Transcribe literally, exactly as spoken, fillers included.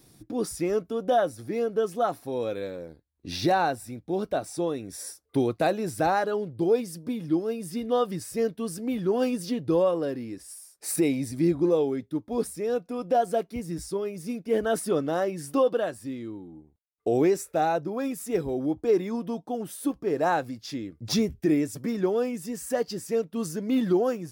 por cento das vendas lá fora. Já as importações totalizaram dois bilhões e novecentos milhões de dólares, seis vírgula oito por cento das aquisições internacionais do Brasil. O estado encerrou o período com superávit de três bilhões e setecentos milhões